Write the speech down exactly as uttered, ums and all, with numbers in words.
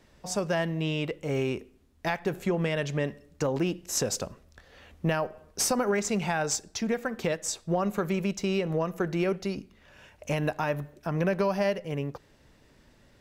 Also then need a active fuel management delete system. Now, Summit Racing has two different kits, one for V V T and one for D O T, and I've, I'm going to go ahead and include